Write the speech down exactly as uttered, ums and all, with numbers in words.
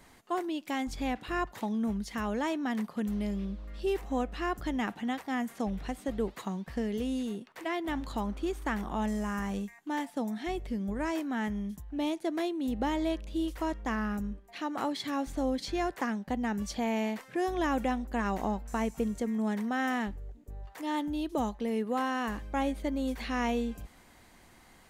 ก็มีการแชร์ภาพของหนุ่มชาวไร่มันคนหนึ่งที่โพสต์ภาพขณะพนักงานส่งพัสดุของเคอรี่ได้นำของที่สั่งออนไลน์มาส่งให้ถึงไร่มันแม้จะไม่มีบ้านเลขที่ก็ตามทำเอาชาวโซเชียลต่างกระหน่ำแชร์เรื่องราวดังกล่าวออกไปเป็นจำนวนมากงานนี้บอกเลยว่าไปรษณีย์ไทย